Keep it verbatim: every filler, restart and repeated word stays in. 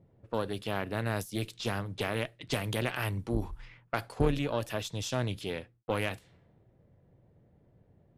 استفاده کردن از یک جنگل جنگل انبوه و کلی آتش نشانی که باید